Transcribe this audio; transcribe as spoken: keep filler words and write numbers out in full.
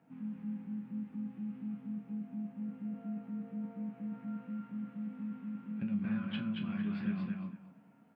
And imagine light as hell.